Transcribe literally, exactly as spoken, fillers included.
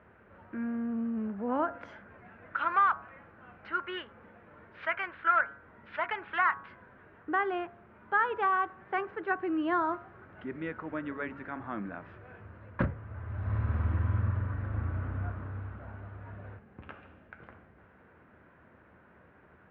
Mm, what? Come up. two B. Second floor. Second flat. Vale. Bye, Dad. Thanks for dropping me off. Give me a call when you're ready to come home, love.